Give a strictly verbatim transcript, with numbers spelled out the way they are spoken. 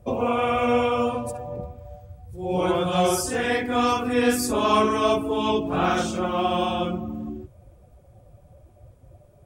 world. For the sake of his sorrowful passion,